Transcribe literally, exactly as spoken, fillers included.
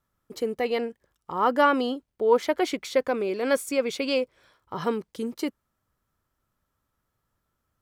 चिन्तयन् आगामि पोषकशिक्षकमेलनस्य विषये अहं किञ्चित्